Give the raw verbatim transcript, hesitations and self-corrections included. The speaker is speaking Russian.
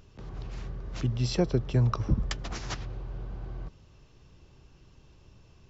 пятьдесят оттенков.